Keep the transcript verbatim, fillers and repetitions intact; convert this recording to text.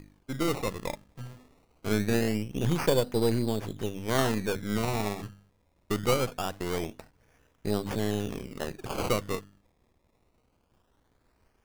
He did set it up. And then he set up the way he wants it to run, but now it does operate. You know what I'm saying? Like, it's got the